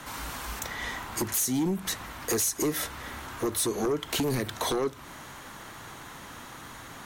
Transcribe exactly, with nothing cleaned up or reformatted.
It seemed as if what the old king had called